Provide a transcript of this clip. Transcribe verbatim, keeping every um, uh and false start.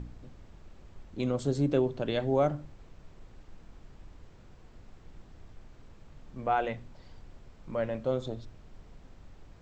Y no sé si te gustaría jugar. Vale. Bueno, entonces,